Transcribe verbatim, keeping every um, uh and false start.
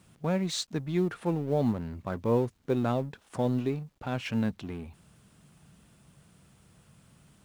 Where is the beautiful woman by both beloved fondly, passionately?